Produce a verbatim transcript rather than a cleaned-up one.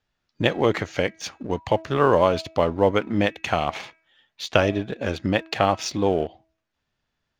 Network effects were popularized by Robert Metcalfe, stated as Metcalfe's law.